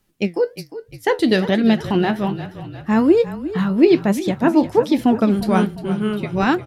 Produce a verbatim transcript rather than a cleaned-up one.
Écoute, ça tu devrais le mettre en avant. Ah oui? Ah oui, parce qu'il y a pas beaucoup qui font comme toi, Mmh mh. tu vois?